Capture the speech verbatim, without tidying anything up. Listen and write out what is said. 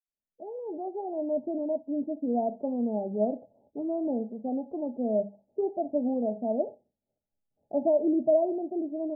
Uh, doce de la noche en una pinche ciudad como Nueva York. No mames, o sea, no es como que súper seguro, ¿sabes? O sea, y literalmente le hicieron